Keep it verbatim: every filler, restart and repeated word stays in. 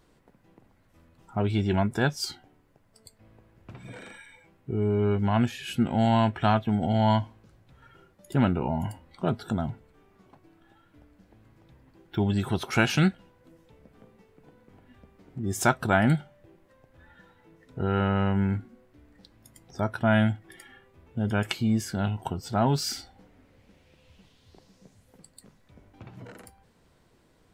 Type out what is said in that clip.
Habe ich hier Diamant jetzt? Äh, magnetischen Ohr, Platinum-Ohr, Diamant-Ohr. Gut, genau. Tu wir die kurz crashen. In die Sack rein. Ähm, Sack rein. Da Keys, ja, kurz raus.